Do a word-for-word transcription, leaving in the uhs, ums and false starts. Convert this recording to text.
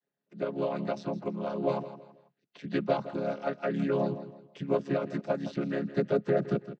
d'avoir un garçon comme Hawa. Tu débarques à, à Lyon, tu vas faire tes traditionnels tête à tête.